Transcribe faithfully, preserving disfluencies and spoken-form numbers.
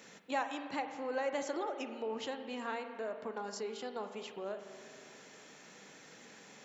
Yeah, impactful. Like there's a lot of emotion behind the pronunciation of each word.